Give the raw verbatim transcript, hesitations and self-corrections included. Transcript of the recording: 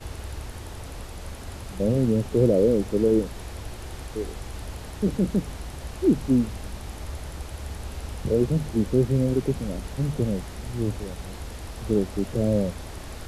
Bueno, yo no escojo la B, solo yo. Sí, sí. Oigan, y fue ese nombre que se me ha conocido, pero escucha